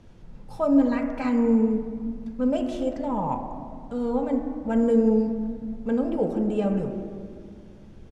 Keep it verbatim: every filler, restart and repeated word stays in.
คนมันรักกันมันไม่คิดหรอกเออว่ามันวันหนึ่งมันต้องอยู่คนเดียวหรือ